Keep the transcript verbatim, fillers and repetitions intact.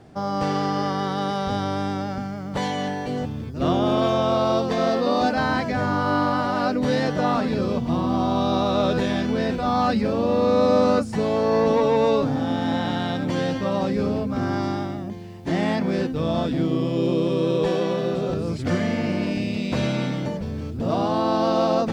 Love the Lord our God with all your heart and with all your soul and with all your mind and with all your strength. Love